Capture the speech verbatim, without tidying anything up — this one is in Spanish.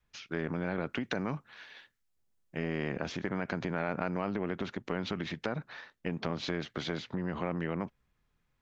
de manera gratuita, ¿no? Eh, así tiene una cantidad anual de boletos que pueden solicitar. Entonces, pues es mi mejor amigo, ¿no?